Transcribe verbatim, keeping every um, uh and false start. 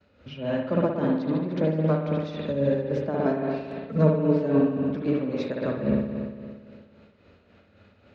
że kombatanci mogli wczoraj zobaczyć wystawę w Nowym Muzeum drugiej wojny światowej.